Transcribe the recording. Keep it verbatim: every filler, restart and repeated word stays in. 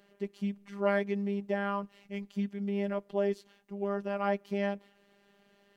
to keep dragging me down and keeping me in a place to where that I can't